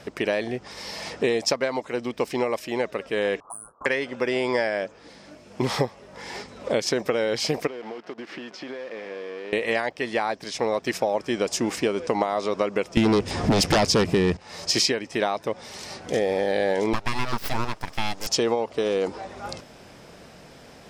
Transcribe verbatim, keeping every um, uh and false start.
Pirelli e ci abbiamo creduto fino alla fine perché Craig Breen è, no, è sempre, sempre molto difficile e, e anche gli altri sono andati forti, da Ciuffi a De Tomaso, ad Albertini. Mi dispiace che si sia ritirato, e una bella emozione perché dicevo che